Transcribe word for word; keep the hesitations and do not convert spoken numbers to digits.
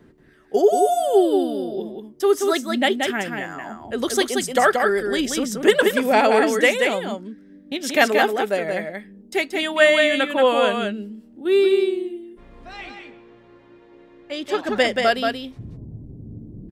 Ooh! So it's, so it's like, like nighttime, nighttime now. now. It looks it like, like it's, it's darker, darker at least, so it's, so it's been, been a few hours, hours damn. damn. He just kind of left, left her there. there. Take, Take me away, away unicorn. unicorn. Wee! Hey, you took, hey, a, took bit, a bit, buddy. buddy.